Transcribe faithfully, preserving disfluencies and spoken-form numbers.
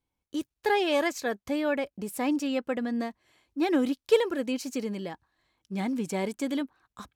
ഇത്രയേറെ ശ്രദ്ധയോടെ ഡിസൈൻ ചെയ്യപ്പെടുമെന്ന് ഞാൻ ഒരിക്കലും പ്രതീക്ഷിച്ചിരുന്നില്ല. ഞാൻ വിചാരിച്ചതിലും